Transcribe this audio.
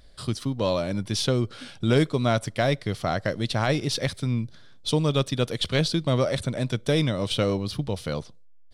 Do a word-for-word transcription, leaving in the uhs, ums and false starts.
goed voetballen. En het is zo leuk om naar te kijken vaak. Weet je, hij is echt een, zonder dat hij dat expres doet, maar wel echt een entertainer of zo op het voetbalveld.